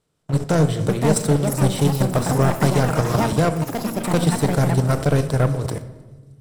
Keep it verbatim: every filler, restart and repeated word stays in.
Мы также приветствуем назначение посла Аякова Аявы в качестве координатора этой работы.